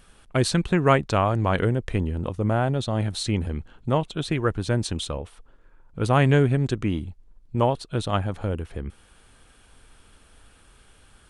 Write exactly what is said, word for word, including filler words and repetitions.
I simply write down my own opinion of the man as I have seen him, not as he represents himself, as I know him to be, not as I have heard of him.